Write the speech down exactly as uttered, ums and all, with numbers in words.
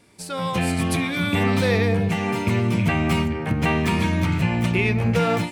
Sources to live in the